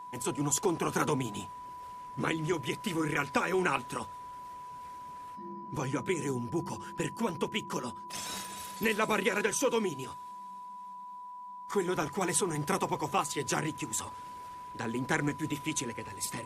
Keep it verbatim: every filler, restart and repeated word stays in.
mezzo di uno scontro tra domini. Ma il mio obiettivo in realtà è un altro. Voglio aprire un buco, per quanto piccolo, nella barriera del suo dominio. Quello dal quale sono entrato poco fa si è già richiuso. Dall'interno è più difficile che dall'esterno.